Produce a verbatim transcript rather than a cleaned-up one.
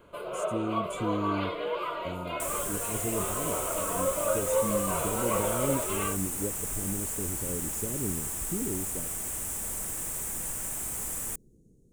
Sting to uh, Isaiah Butler. Um, does he double down on what the Prime Minister has already said and what he hears that